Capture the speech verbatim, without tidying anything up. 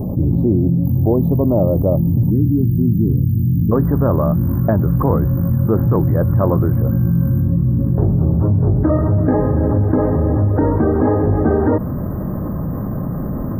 B C, Voice of America, Radio Free Europe, Deutsche Welle, and of course, the Soviet television.